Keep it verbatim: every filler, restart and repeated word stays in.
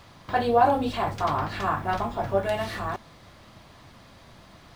พอดีว่าเรามีแขกต่อค่ะเราต้องขอโทษด้วยนะคะ